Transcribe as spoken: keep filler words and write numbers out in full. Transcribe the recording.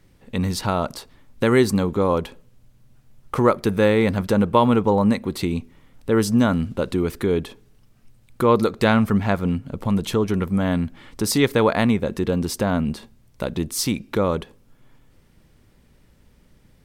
In his heart there is no God. Corrupted they, and have done abominable iniquity, there is none that doeth good. God looked down from heaven upon the children of men, to see if there were any that did understand, that did seek God.